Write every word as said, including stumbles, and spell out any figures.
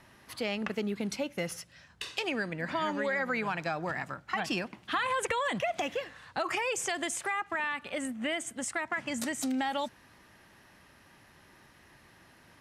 but then you can take this any room in your home, wherever, wherever you want to go, wherever. Hi right. to you. Hi, how's it going? Good, thank you. Okay, so the scrap rack is this, the scrap rack is this metal